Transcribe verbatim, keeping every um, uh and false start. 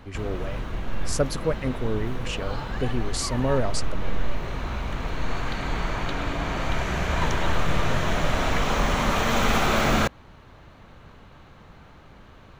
usual way. Subsequent inquiry will show that he was somewhere else at the moment.